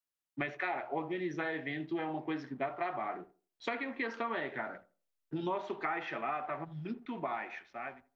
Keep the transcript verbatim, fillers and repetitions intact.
Mas, cara, organizar evento é uma coisa que dá trabalho. Só que a questão é, cara, o nosso caixa lá tava muito baixo, sabe?